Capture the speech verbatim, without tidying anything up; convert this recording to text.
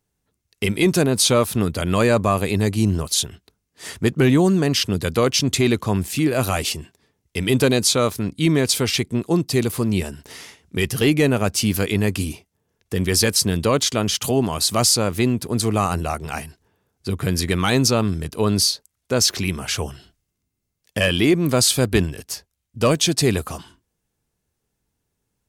Im Internet surfen und erneuerbare Energien nutzen. Mit Millionen Menschen und der Deutschen Telekom viel erreichen. Im Internet surfen, E-Mails verschicken und telefonieren. Mit regenerativer Energie. Denn wir setzen in Deutschland Strom aus Wasser-, Wind- und Solaranlagen ein. So können Sie gemeinsam mit uns das Klima schonen. Erleben, was verbindet. Deutsche Telekom.